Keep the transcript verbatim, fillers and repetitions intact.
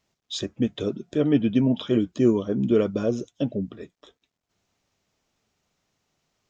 Cette méthode permet de démontrer le théorème de la base incomplète.